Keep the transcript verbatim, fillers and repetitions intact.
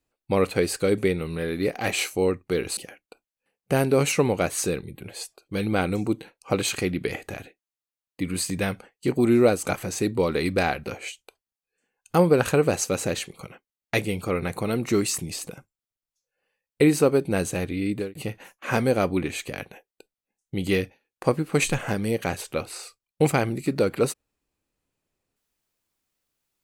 ما رو تا ایستگاه بین‌المللی اشفورد برس کرد. دنده‌هاش رو مقصر میدونست ولی معلوم بود حالش خیلی بهتره. دیروز دیدم یه قوری رو از قفسه بالایی برداشت. اما بالاخره وسوسه‌اش میکنم. اگه این کارو نکنم جویس نیستم. الیزابت نظریه‌ای داره که همه قبولش کردند. میگه پاپی پشت همه قتلاست. اون فهمیده که داگلاس